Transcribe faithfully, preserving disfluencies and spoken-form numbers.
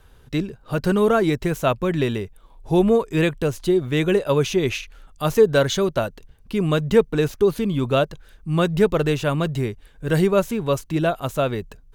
तील हथनोरा येथे सापडलेले होमो इरेक्टसचे वेगळे अवशेष असे दर्शवतात की मध्य प्लेस्टोसीन युगात मध्य प्रदेशामध्ये रहिवासी वस्तीला असावेत.